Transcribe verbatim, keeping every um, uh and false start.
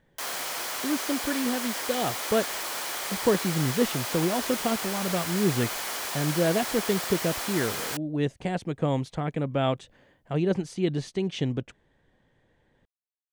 It was some pretty heavy stuff, but of course he's a musician, so we also talked a lot about music, and uh, that's where things pick up here, with Cass McCombs talking about how he doesn't see a distinction between